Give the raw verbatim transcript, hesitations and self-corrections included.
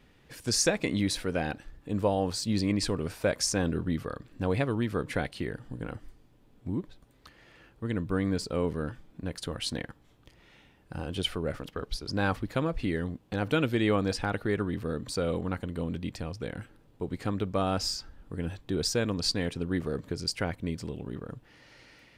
If the second use for that involves using any sort of effect, send, or reverb. Now we have a reverb track here. We're gonna, whoops, we're gonna bring this over next to our snare, uh, just for reference purposes. Now if we come up here, and I've done a video on this, how to create a reverb, so we're not gonna go into details there. But we come to bus, we're gonna do a send on the snare to the reverb because this track needs a little reverb.